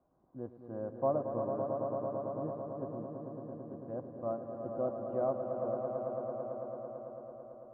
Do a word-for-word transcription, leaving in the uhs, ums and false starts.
This uh, follow from this isn't the best, but it does the job.